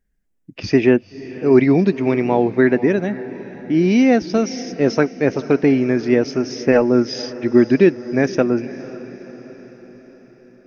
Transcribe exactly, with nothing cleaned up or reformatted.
que seja oriunda de um animal verdadeiro, né? E essas, essa, essas proteínas e essas células de gordura, né? Células